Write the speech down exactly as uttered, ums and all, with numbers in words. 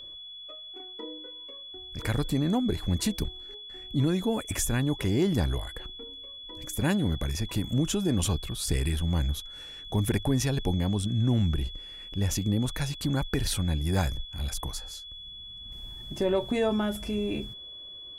El carro tiene nombre, Juanchito. Y no digo extraño que ella lo haga. Extraño me parece que muchos de nosotros, seres humanos, con frecuencia le pongamos nombre, le asignemos casi que una personalidad a las cosas. Yo lo cuido más que,